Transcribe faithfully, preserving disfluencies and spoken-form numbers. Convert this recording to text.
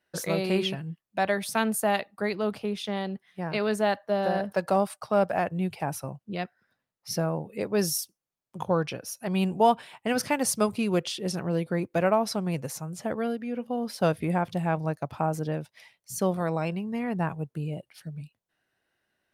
This a location. better sunset, great location. Yeah. It was at The the the golf club at Newcastle. Yep. So, it was gorgeous. I mean well, and it was kinda smoky, which isn't really great, but it also made the sunset really beautiful, so if you have to have, like, a positive silver lining there, that would be it for me.